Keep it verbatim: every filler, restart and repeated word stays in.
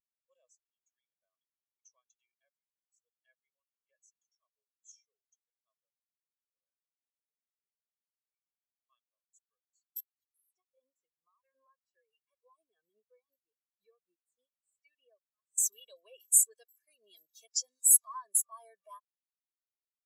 What else can you dream about? We try to do everything so that everyone who gets into trouble is sure to recover. I'm Lawrence Brooks. Step into modern luxury at Lynham in Grandview. Your boutique studio suite awaits with a premium kitchen, spa-inspired bath.